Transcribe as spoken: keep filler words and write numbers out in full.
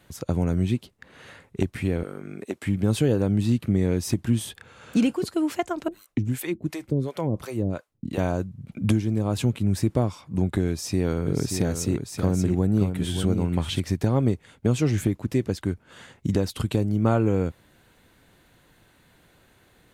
avant la musique. Et puis, euh, et puis bien sûr, il y a de la musique, mais euh, c'est plus... Il écoute ce que vous faites un peu ? Je lui fais écouter de temps en temps. Après, il y a, y a deux générations qui nous séparent. Donc, euh, c'est, euh, c'est, c'est assez euh, c'est quand même éloigné, quand même que ce soit dans le marché, et cetera. Mais bien sûr, je lui fais écouter parce qu'il a ce truc animal... Euh,